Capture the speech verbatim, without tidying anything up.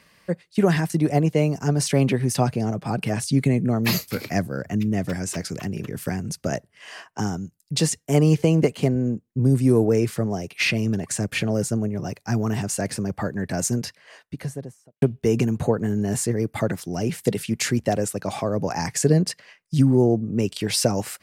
You don't have to do anything. I'm a stranger who's talking on a podcast. You can ignore me forever and never have sex with any of your friends. But um, just anything that can move you away from like shame and exceptionalism when you're like, I want to have sex and my partner doesn't, because that is such a big and important and necessary part of life that if you treat that as like a horrible accident, you will make yourself